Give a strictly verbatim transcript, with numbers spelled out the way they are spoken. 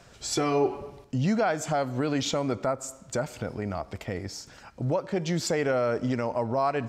So you guys have really shown that that's definitely not the case. What could you say to, you know, a rotted